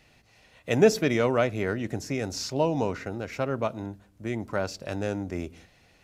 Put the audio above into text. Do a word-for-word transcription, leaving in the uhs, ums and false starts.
In this video right here, you can see in slow motion the shutter button being pressed and then the